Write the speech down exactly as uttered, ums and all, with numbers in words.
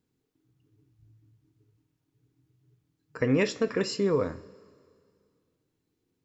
конечно красивая